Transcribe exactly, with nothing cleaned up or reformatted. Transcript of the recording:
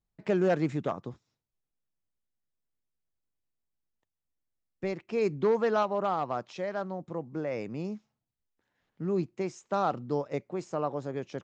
che lui ha rifiutato. Perché dove lavorava c'erano problemi. Lui testardo, e questa è la cosa che ho cercato